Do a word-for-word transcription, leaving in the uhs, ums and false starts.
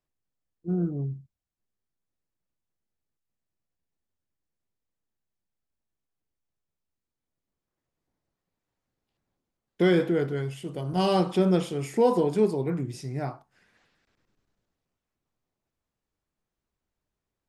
嗯对对对，是的，那真的是说走就走的旅行呀。